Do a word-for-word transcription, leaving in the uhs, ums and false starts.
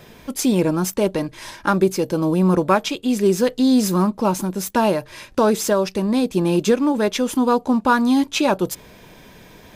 Асоциирана степен. Амбицията на Уимър обаче излиза и извън класната стая. Той все още не е тинейджър, но вече основал компания, чиято